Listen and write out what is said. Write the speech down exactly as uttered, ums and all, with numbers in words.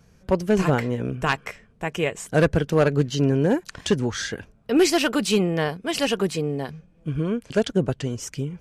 Pod wezwaniem. Tak, tak, tak jest. Repertuar godzinny czy dłuższy? Myślę, że godzinny. Myślę, że godzinny. Mhm. Dlaczego Baczyński?